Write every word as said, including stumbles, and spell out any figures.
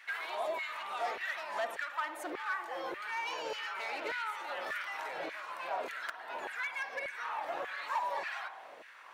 Oh. Let's go find some more. Okay. There you go.